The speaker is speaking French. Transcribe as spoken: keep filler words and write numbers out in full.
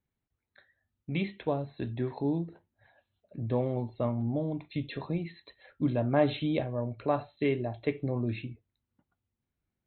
L'histoire se déroule dans un monde futuriste où la magie a remplacé la technologie.